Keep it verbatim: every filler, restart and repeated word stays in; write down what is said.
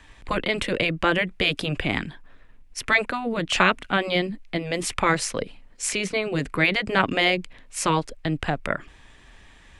Put into a buttered baking pan. Sprinkle with chopped onion and minced parsley, seasoning with grated nutmeg, salt, and pepper.